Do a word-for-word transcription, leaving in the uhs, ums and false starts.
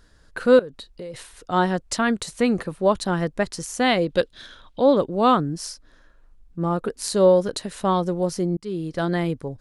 Could, if I had time to think of what I had better say, but all at once Margaret saw that her father was indeed unable.